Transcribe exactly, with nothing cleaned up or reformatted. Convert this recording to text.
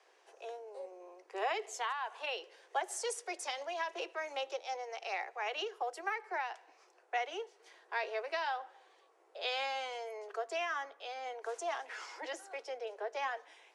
In. Good job. Hey, let's just pretend we have paper and make it in in the air. Ready? Hold your marker up. Ready? All right, here we go. In, go down, in, go down. We're just pretending, go down.